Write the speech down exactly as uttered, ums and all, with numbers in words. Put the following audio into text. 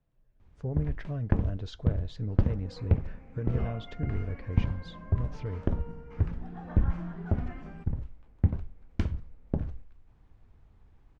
Forming a triangle and a square simultaneously only allows two relocations, not three.